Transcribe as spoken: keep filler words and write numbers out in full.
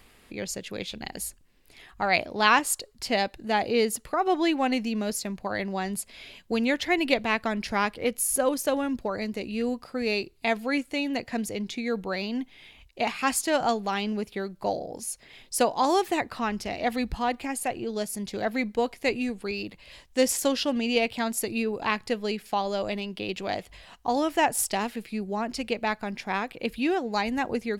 your situation is. All right, last tip that is probably one of the most important ones. When you're trying to get back on track, it's so, so important that you create everything that comes into your brain. It has to align with your goals. So all of that content, every podcast that you listen to, every book that you read, the social media accounts that you actively follow and engage with, all of that stuff, if you want to get back on track, if you align that with your